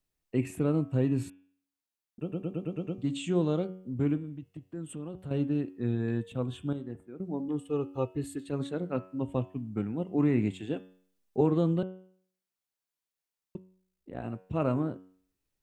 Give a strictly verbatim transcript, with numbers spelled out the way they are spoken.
Ekstradan Tay'da geçici olarak bölümüm bittikten sonra Tay'da e, çalışmayı hedefliyorum. Ondan sonra K P S S çalışarak aklımda farklı bir bölüm var. Oraya geçeceğim. Oradan da yani paramı